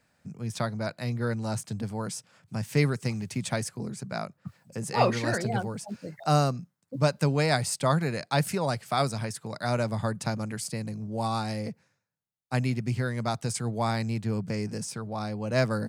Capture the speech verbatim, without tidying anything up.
when he's talking about anger and lust and divorce. My favorite thing to teach high schoolers about is oh, anger, sure, lust, and yeah, divorce. Um, but the way I started it, I feel like if I was a high schooler, I would have a hard time understanding why I need to be hearing about this or why I need to obey this or why whatever.